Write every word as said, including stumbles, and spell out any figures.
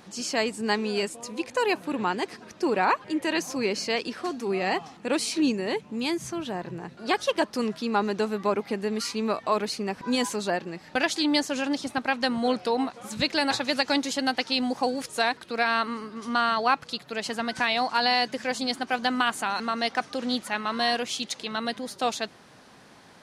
Dzisiaj z nami jest Wiktoria Furmanek, która interesuje się i hoduje rośliny mięsożerne. Jakie gatunki mamy do wyboru, kiedy myślimy o roślinach mięsożernych? Roślin mięsożernych jest naprawdę multum. Zwykle nasza wiedza kończy się na takiej muchołówce, która ma łapki, które się zamykają, ale tych roślin jest naprawdę masa. Mamy kapturnice, mamy rosiczki, mamy tłustosze.